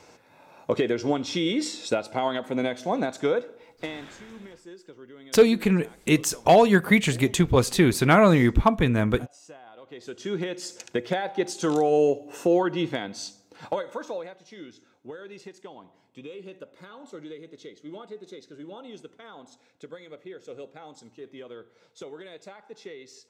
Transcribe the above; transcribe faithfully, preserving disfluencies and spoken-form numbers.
Okay, there's one cheese, so that's powering up for the next one. That's good. And two misses because we're doing it. So you can, it's all your creatures get two plus two. So not only are you pumping them, but. That's sad. Okay, so two hits. The cat gets to roll four defense. All right, first of all, we have to choose where are these hits going. Do they hit the pounce or do they hit the chase? We want to hit the chase because we want to use the pounce to bring him up here so he'll pounce and hit the other. So we're going to attack the chase.